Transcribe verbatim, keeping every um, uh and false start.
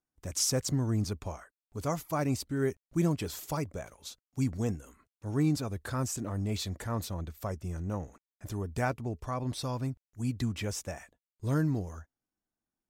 that sets Marines apart. With our fighting spirit, we don't just fight battles, we win them. Marines are the constant our nation counts on to fight the unknown. And through adaptable problem solving, we do just that. Learn more